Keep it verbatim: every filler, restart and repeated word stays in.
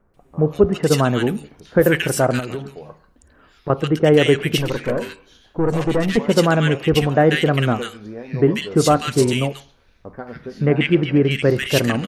മുപ്പത് ശതമാനവും ഫെഡറൽ സർക്കാർ നൽകും. പദ്ധതിക്കായി അപേക്ഷിക്കുന്നവർക്ക് കുറഞ്ഞത് രണ്ട് ശതമാനം നിക്ഷേപം ഉണ്ടായിരിക്കണമെന്ന് ബിൽ ശുപാർശ ചെയ്യുന്നു. നെഗറ്റീവ് ഗിയറിംഗ് പരിഷ്കരണം